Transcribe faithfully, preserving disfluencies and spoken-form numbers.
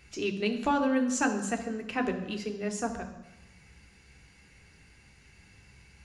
At evening, father and son sat in the cabin eating their supper.